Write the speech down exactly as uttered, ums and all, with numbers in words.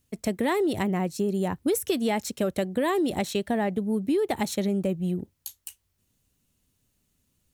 ta Grammy a Najeriya. Wizkid ya ci kyautar Grammy a shekara dubu biyu da ashirin da biyu.